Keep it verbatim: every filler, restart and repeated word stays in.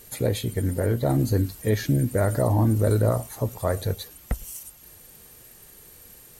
Flächigen Wäldern sind Eschen-Bergahornwälder verbreitet.